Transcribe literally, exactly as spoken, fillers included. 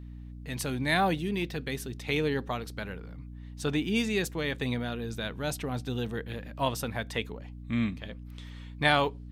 And so now you need to basically tailor your products better to them. So the easiest way of thinking about it is that restaurants deliver uh, all of a sudden had takeaway. Mm. Okay. Now,